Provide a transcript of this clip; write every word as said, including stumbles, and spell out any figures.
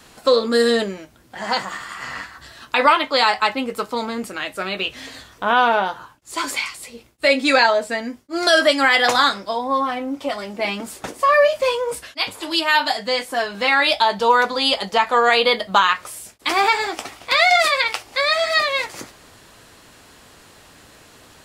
Full moon. Ironically, I, I think it's a full moon tonight, so maybe... Ah, so sassy. Thank you, Allison. Moving right along. Oh, I'm killing things. Sorry, things. Next, we have this uh, very adorably decorated box. Ah, ah, ah.